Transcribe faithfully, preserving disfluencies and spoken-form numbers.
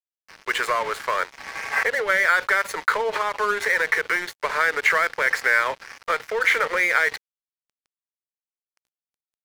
which is always fun. Anyway, I've got some coal hoppers and a caboose behind the triplex now. Unfortunately, I